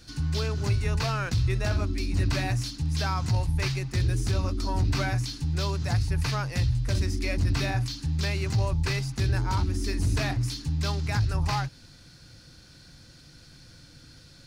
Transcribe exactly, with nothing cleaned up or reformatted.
When will you learn? You'll never be the best. Style more fake it than the silicone breast. Know that you're frontin', cause you're scared to death. Man, you're more bitch than the opposite sex. Don't got no heart.